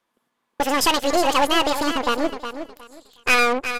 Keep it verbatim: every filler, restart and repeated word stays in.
which is going to show me three D, which I was never a big fan of that movie. Um,